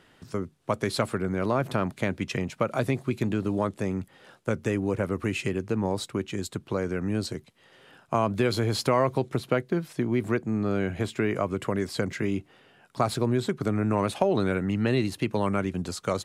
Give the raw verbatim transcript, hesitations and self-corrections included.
The, what they suffered in their lifetime can't be changed. But I think we can do the one thing that they would have appreciated the most, which is to play their music. Um, there's a historical perspective. We've written the history of the twentieth century classical music with an enormous hole in it. I mean, many of these people are not even discussed